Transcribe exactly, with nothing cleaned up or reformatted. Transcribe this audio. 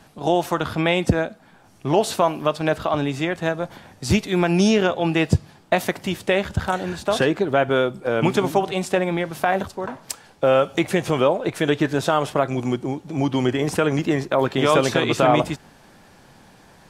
rol voor de gemeente, los van wat we net geanalyseerd hebben? Ziet u manieren om dit effectief tegen te gaan in de stad? Zeker. Wij hebben, um, Moeten bijvoorbeeld instellingen meer beveiligd worden? Uh, ik vind van wel. Ik vind dat je het in samenspraak moet, moet, moet doen met de instelling. Niet in elke instelling kan betalen.